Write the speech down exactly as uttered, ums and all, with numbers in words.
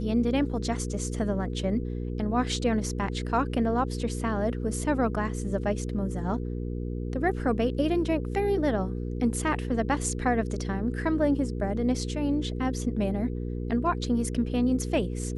The inn did ample justice to the luncheon, and washed down a spatchcock and a lobster salad with several glasses of iced Moselle. The reprobate ate and drank very little, and sat for the best part of the time crumbling his bread in a strange, absent manner, and watching his companion's face.